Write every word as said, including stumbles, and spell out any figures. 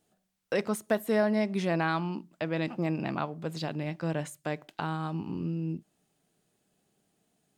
jako speciálně k ženám evidentně nemá vůbec žádný jako respekt a mm,